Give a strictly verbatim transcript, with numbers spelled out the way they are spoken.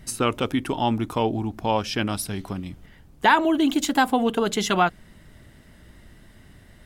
استارتاپی تو آمریکا و اروپا شناسایی کنیم؟ در مورد اینکه چه تفاوت با چه شباهت